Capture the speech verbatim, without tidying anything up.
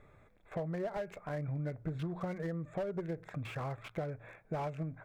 Vor mehr als hundert Besuchern im vollbesetzten Schafstall lasen